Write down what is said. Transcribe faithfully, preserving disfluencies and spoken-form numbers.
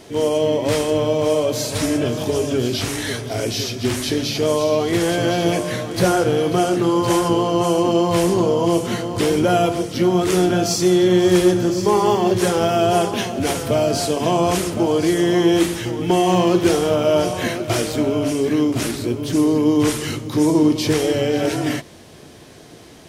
با آستین خودش عشق چشای تر منو به لب جون رسید مادر، نفس هم برید مادر از اون روز تو کوچه.